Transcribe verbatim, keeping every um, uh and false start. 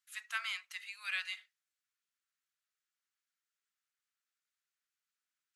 Perfettamente, figurati.